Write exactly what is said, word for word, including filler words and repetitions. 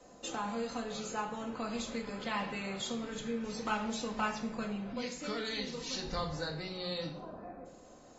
کشورهای خارجی زبان کاهش پیدا کرده. شما راجع به این موضوع برامون صحبت می‌کنیم. ما کار شتاب زده